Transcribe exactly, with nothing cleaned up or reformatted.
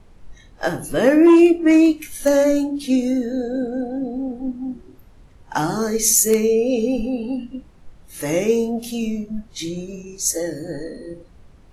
A very big thank you. I say, thank you, Jesus.